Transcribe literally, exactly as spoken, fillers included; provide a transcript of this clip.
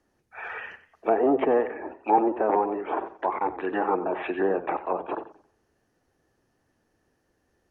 و اینکه ما می توانیم با همدلی و همبستگی ارتقاءات